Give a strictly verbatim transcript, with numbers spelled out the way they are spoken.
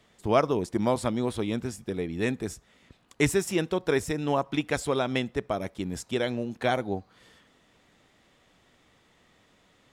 Estuardo, estimados amigos oyentes y televidentes, ese ciento trece no aplica solamente para quienes quieran un cargo